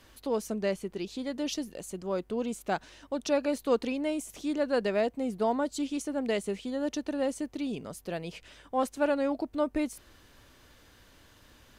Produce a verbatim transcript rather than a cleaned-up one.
sto osamdeset tri hiljade šezdeset dvoje turista, od čega je sto trinaest hiljada devetnaest domaćih i sedamdeset hiljada četrdeset tri inostranih. Ostvareno je ukupno petsto